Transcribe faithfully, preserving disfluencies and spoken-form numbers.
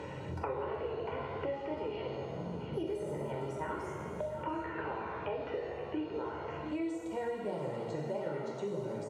Arriving at destination. Hey, this isn't Andy's house. Park car, enter big lot. Here's Terry Betteridge of Betteridge Jewelers.